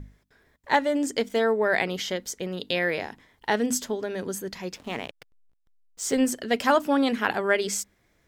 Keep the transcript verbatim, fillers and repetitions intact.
Evans if there were any ships in the area. Evans told him it was the Titanic. Since the Californian had already